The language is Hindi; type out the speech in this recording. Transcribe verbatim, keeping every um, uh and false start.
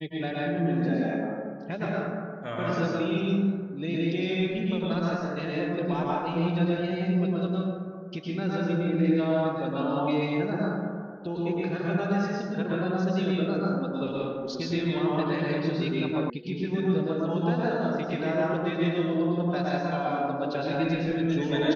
एक लाख में मिल जाएगा, है ना। पर जमीन लेके भी बना सकते हैं, फिर बात यही हो जाती है मतलब कितना जमीन मिलेगा, बनाओगे, है ना। तो एक घर बनाने से सिर्फ घर बनाने से नहीं होता ना, मतलब उसके लिए वहां पे रहकर उसे देखना पड़ता, क्योंकि फिर वो मतलब होता है ना ठेकेदारों को दे दे तो वो तो पैसा मतलब बचाने की चीजें में जो